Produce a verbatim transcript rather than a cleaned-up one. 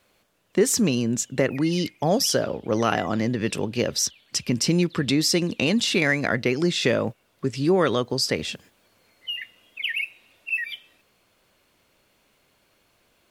This means that we also rely on individual gifts to continue producing and sharing our daily show with your local station.